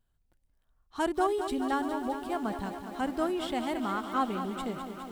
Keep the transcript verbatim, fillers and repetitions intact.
હરદૌઈ જિલ્લાનું મુખ્ય મથક હરદૌઈ શહેરમાં આવેલું છે.